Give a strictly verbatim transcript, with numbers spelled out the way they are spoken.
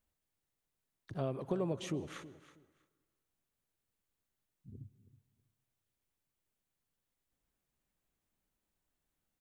آه كله مكشوف.